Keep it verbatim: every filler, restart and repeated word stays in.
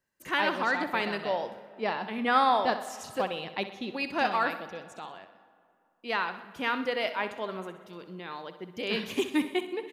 It's kind of hard to find the gold. It. Yeah. I know. That's so funny. I keep we put telling our, Michael to install it. Yeah. Cam did it. I told him, I was like, do it now. Like the day it came in,